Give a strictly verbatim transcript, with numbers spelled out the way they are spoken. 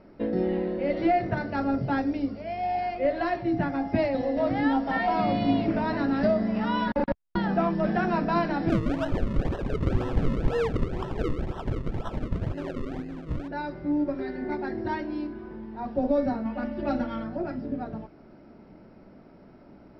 Elie tata ma famille. Et là tu t'as rappelé au rôle de papa au petit bana na yo. Donc autant la bana. Ça pour ba na ba tani a kogoza na ba tuba na ko ba tuba na.